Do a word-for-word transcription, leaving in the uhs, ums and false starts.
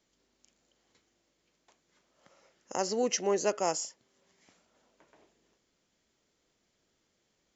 озвучь мой заказ